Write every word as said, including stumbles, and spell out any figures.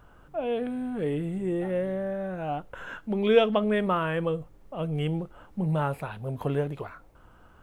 เอ้ยมึงเลือกบ้างได้ไหมมึงเอางี้มึงมาสายมึงคนเลือกดีกว่า